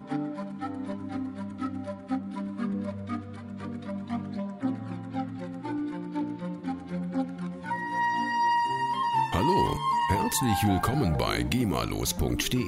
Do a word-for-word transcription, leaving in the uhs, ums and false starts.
Hallo, herzlich willkommen bei gemalos punkt de.